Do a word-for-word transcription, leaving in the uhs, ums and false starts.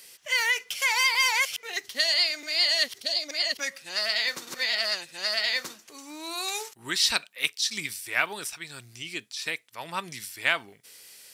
Wish hat actually Werbung? Das habe ich noch nie gecheckt. Warum haben die Werbung?